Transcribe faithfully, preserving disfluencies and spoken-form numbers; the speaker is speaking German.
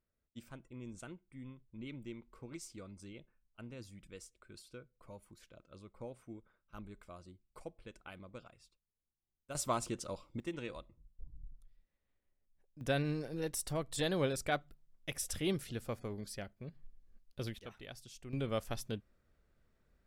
Die fand in den Sanddünen neben dem Korission-See an der Südwestküste Korfus statt. Also Korfu haben wir quasi komplett einmal bereist. Das war's jetzt auch mit den Drehorten. Dann let's talk general. Es gab extrem viele Verfolgungsjagden. Also ich glaube, ja. Die erste Stunde war fast eine